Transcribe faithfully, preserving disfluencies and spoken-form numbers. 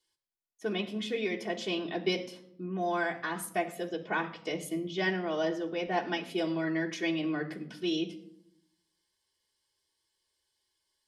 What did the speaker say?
So making sure you're touching a bit more aspects of the practice in general as a way that might feel more nurturing and more complete.